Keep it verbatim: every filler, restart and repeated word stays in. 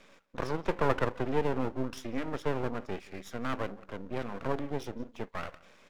Resulta que la cartellera en alguns cinemes era la mateixa i s'anaven canviant els rotlles a mitja part.